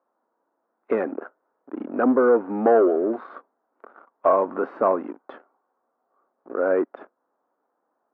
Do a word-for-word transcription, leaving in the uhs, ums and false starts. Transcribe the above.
N, the number of moles of the solute, right?